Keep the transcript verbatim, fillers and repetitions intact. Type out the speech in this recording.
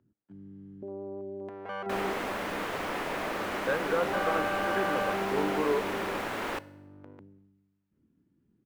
Ben zaten daha söyledim bak. Bulguru